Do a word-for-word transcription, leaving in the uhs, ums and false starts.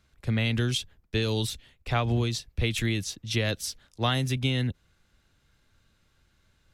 Commanders, Bills, Cowboys, Patriots, Jets, Lions again,